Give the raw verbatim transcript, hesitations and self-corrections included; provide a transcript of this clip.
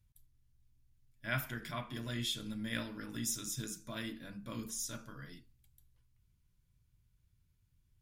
After copulation, the male releases his bite and both separate.